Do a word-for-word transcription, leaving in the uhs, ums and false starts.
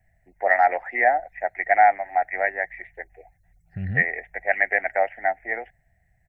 por analogía, se aplican a la normativa ya existente, uh-huh. eh, especialmente de mercados financieros,